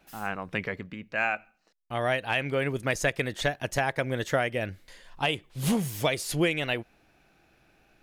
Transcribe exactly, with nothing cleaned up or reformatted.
I don't think I could beat that. All right, I'm going with my second at- attack. I'm going to try again. I woof, I swing and I